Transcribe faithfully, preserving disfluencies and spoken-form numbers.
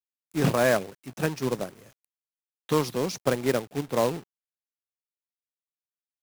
Israel i Transjordània. Tots dos prengueren control